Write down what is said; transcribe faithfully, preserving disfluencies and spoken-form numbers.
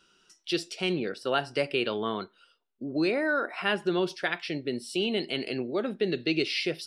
just ten years, the last decade alone, where has the most traction been seen, and, and, and what have been the biggest shifts